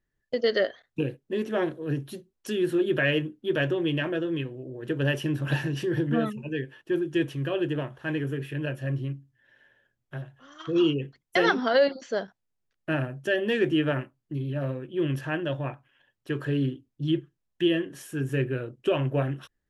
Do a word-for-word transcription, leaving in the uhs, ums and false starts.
对对对。对，那个地方我至至于说一百一百多米、两百多米，我我就不太清楚了，因为没有查嗯。这个，就是就挺高的地方，它那个是个旋转餐厅，啊，所啊，以在天呐，好有意思。啊在那个地方你要用餐的话，就可以一边是这个壮观。